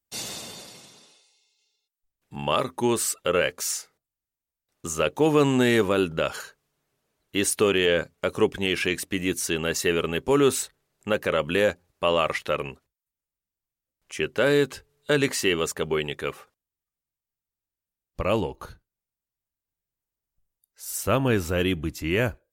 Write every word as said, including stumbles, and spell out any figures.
Маркус Рекс. Закованные во льдах. История о крупнейшей экспедиции на Северный полюс на корабле «Поларштерн». Читает Алексей Воскобойников. Пролог. С самой зари бытия